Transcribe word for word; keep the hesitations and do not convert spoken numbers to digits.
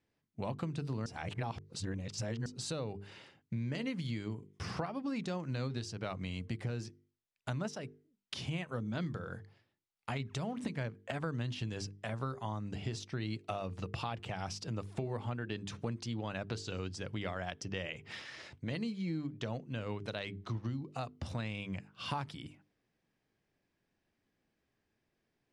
Welcome to the Learn. So many of you probably don't know this about me because unless I can't remember, I don't think I've ever mentioned this ever on the history of the podcast and the four hundred twenty-one episodes that we are at today. Many of you don't know that I grew up playing hockey.